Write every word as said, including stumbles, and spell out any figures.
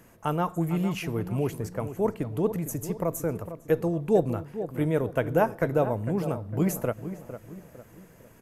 Она увеличивает мощность конфорки до тридцати процентов. Это удобно, к примеру, тогда, когда вам нужно быстро